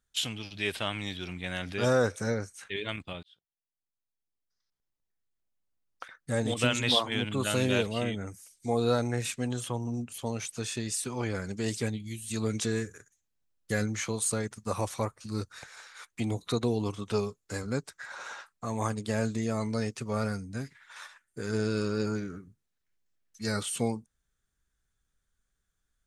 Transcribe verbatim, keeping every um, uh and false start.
Sundur diye tahmin ediyorum genelde. Evet, evet. Sevilen bir padişah. Yani ikinci Modernleşme Mahmut'u yönünden sayıyorum belki. aynen. Modernleşmenin sonun, sonuçta şeysi o yani. Belki hani yüz yıl önce gelmiş olsaydı daha farklı bir noktada olurdu da devlet. Ama hani geldiği andan itibaren de eee yani son